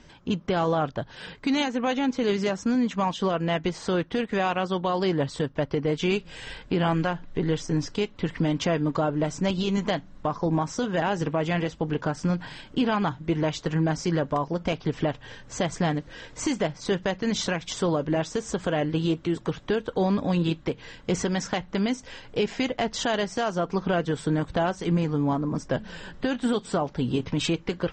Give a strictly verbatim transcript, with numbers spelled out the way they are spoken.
iddialardır. Güney Azərbaycan televiziyasının icmalçıları Nəbiz Soytürk və Araz Obalı ilə söhbət edəcəyik. İranda bilirsiniz ki, Türkmənçay müqaviləsinə yenidən baxılması və Azərbaycan Respublikasının İrana birləşdirilməsi ilə bağlı təkliflər səslənib. Siz də söhbətin iştirakçısı ola bilərsiniz. sıfır əlli yeddi yüz qırx dörd on on yeddi S M S xəttimiz, efir ət işarəsi azadlıq radiosu nöqtə az e-mail ünvanımızdır. dörd yüz otuz altı yetmiş yeddi qırx